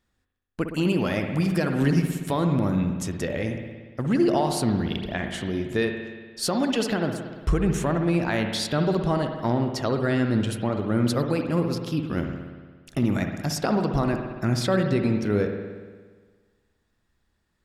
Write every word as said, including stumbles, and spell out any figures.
But anyway, we've got a really fun one today. A really awesome read, actually, that someone just kind of put in front of me. I stumbled upon it on Telegram in just one of the rooms. Or wait, no, it was a Keep room. Anyway, I stumbled upon it, and I started digging through it.